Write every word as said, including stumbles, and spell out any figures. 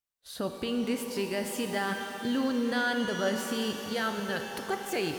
Shopping district ꯑꯁꯤꯗ ꯂꯨ ꯅꯥꯟꯗꯕ ꯑꯁꯤ ꯌꯥꯝꯅ ꯇꯨꯀꯠꯆꯩ꯫